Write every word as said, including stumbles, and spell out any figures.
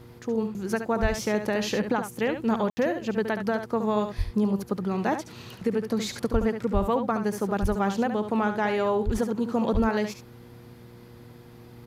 Tu zakłada się też plastry na oczy, żeby tak dodatkowo nie móc podglądać. Gdyby ktoś, ktokolwiek próbował, bandy są bardzo ważne, bo pomagają zawodnikom odnaleźć